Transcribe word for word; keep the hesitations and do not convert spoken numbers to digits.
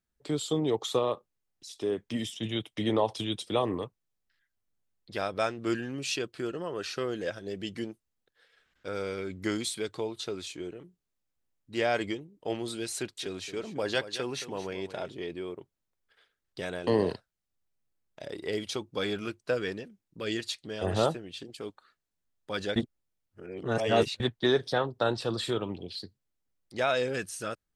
yapıyorsun yoksa işte bir üst vücut bir gün alt vücut falan mı? Ya ben bölünmüş yapıyorum ama şöyle hani bir gün e, göğüs ve kol çalışıyorum. Diğer gün omuz ve sırt çalışıyorum. Bacak çalışmamayı tercih ediyorum genelde. Hmm. E, Ev çok bayırlıkta benim. Bayır çıkmaya Aha. alıştığım için çok bacak böyle Mesela yaş. gidip gelirken ben çalışıyorum diyorsun. Ya evet, zaten